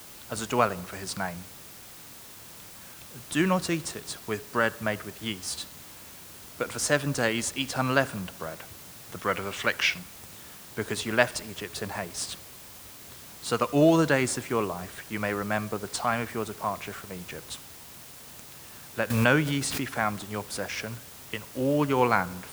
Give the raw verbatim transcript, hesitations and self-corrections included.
as a dwelling for his name. Do not eat it with bread made with yeast, but for seven days eat unleavened bread, the bread of affliction, because you left Egypt in haste, so that all the days of your life you may remember the time of your departure from Egypt. Let no yeast be found in your possession in all your land